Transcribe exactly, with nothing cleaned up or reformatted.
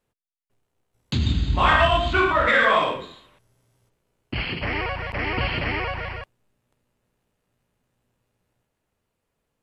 Marvel Superheroes!